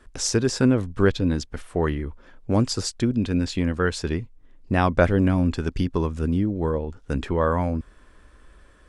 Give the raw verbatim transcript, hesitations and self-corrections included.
A citizen of Britain is before you, once a student in this university, now better known to the people of the New World than to our own.